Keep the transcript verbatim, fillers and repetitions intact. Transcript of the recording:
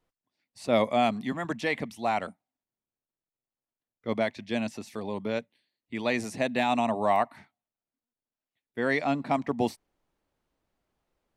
So um, you remember Jacob's ladder. Go back to Genesis for a little bit. He lays his head down on a rock. Very uncomfortable